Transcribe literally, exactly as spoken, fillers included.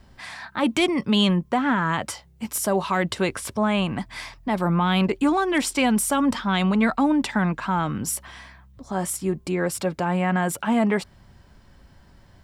I didn't mean that. It's so hard to explain. Never mind, you'll understand sometime when your own turn comes. Bless you, dearest of Dianas, I understand.